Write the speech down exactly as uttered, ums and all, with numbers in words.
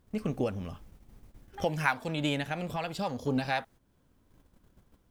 นี่คุณกวนผมเหรอผมถามคุณดีๆนะครับมันความรับผิดชอบของคุณนะครับ